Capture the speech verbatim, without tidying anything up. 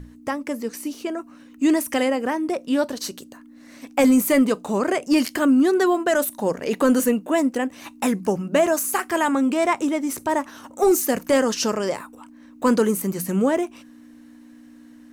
tanques de oxígeno y una escalera grande y otra chiquita. El incendio corre y el camión de bomberos corre, y cuando se encuentran, el bombero saca la manguera y le dispara un certero chorro de agua. Cuando el incendio se muere,